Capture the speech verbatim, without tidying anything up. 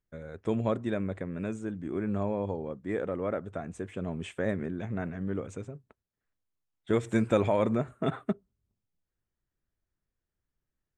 آه، توم هاردي لما كان منزل بيقول ان هو هو بيقرا الورق بتاع انسبشن، هو مش فاهم ايه اللي احنا هنعمله اساسا. شفت انت الحوار ده؟